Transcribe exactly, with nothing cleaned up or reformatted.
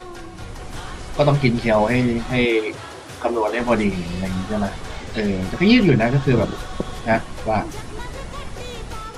ก็ต้องกินเคียวให้ให้คำนวณได้พอดีอะไรอย่างนี้ใช่ไหมเออแต่ก็ยืดอยู่นะก็คือแบบนะว่า